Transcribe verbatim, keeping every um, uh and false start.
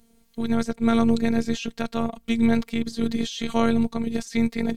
úgynevezett melanogenezésük, tehát a pigmentképződési hajlamok, ami ugye szintén egy